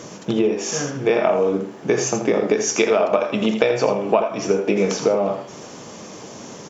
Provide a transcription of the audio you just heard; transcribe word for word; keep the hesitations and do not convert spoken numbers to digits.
yes mm. then I will that's something I'll get scared lah but it depends on what is the thing as well lah